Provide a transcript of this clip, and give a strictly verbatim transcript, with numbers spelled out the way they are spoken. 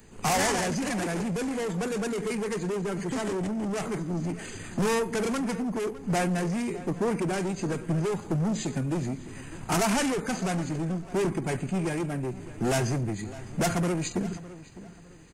او راځي کنه راځي بلې بلې بلې کوي ځکه چې ډېر زیات خوشحاله وو موږ وخت ځي نو قدرمن کتونکو دا نازي په کور کې دا دی چې د پنځه وختو لمونځ چې کوم دی هغه هر یو کس باندې چې د کور کې پاتې کېږي هغې باندې لازم دی دا خبره رښتیا